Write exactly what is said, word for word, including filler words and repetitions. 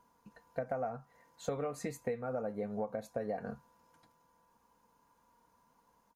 català sobre el sistema de la llengua castellana.